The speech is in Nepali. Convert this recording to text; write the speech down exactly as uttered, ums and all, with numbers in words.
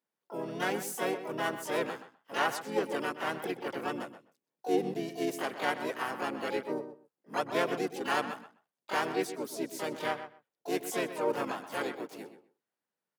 उन्नाइस सय उनान्सयमा राष्ट्रिय जनतान्त्रिक गठबन्धन एनडीए सरकारले आह्वान गरेको मध्यावधि चुनावमा काङ्ग्रेसको सिट संख्या एक सय चौधमा झरेको थियो।